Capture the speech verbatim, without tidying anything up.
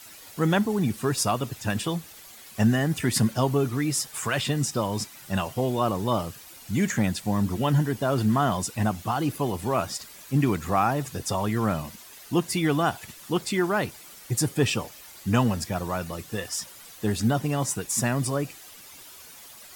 Remember when you first saw the potential? And then, through some elbow grease, fresh installs, and a whole lot of love, you transformed one hundred thousand miles and a body full of rust into a drive that's all your own. Look to your left. Look to your right. It's official. No one's got a ride like this. There's nothing else that sounds like